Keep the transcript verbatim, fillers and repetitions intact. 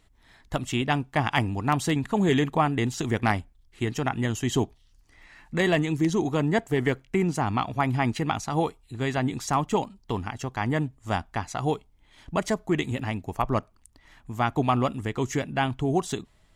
Thậm chí đăng cả ảnh một nam sinh không hề liên quan đến sự việc này, khiến cho nạn nhân suy sụp. Đây là những ví dụ gần nhất về việc tin giả mạo hoành hành trên mạng xã hội, gây ra những xáo trộn, tổn hại cho cá nhân và cả xã hội, bất chấp quy định hiện hành của pháp luật. Và cùng bàn luận về câu chuyện đang thu hút sự